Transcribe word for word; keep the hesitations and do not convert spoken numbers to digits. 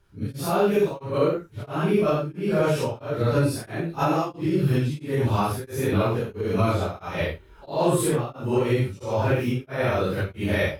مثال کے طور پر رانی پدمنی کا شوہر رتن سین علاؤالدین خلجی کے محاصرے سے لڑتے ہوئے مر جاتا ہے اور اس کے بعد وہ ایک جوہر کی قیادت کرتی ہے۔